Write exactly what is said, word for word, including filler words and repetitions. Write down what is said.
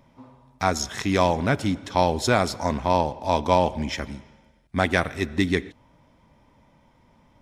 از خیانتی تازه از آنها آگاه می شوی. مگر عده